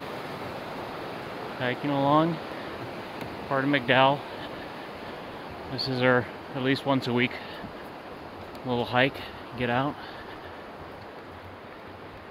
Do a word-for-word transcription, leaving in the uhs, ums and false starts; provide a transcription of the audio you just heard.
Hiking along part of McDowell. This is our at least once a week little hike. Get out.